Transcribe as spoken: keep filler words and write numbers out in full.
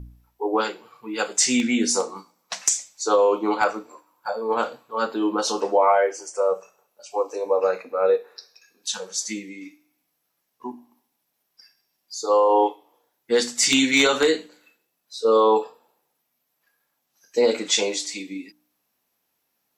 or where you have a T V or something, so you don't have to you don't have, you don't have to mess with the wires and stuff. That's one thing I like about it. Chinese T V. Oop. So here's the T V of it. So I think I could change T V.